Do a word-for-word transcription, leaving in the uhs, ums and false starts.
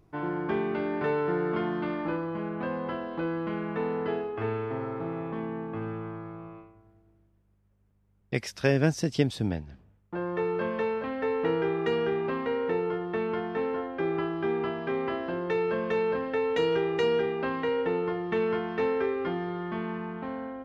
Extrait vingt-septième semaine.